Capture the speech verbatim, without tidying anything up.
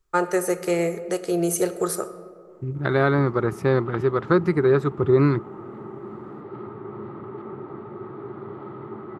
antes de que, de que inicie el curso. Dale, dale, me parece, me parece perfecto y que te vaya súper bien